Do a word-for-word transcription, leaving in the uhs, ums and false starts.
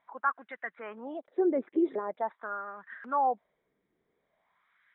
discuta cu cetățenii, sunt deschiși la această nouă